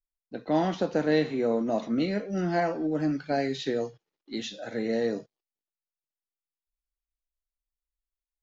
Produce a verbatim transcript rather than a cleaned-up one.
De kâns dat de regio noch mear ûnheil oer him krije sil, is reëel.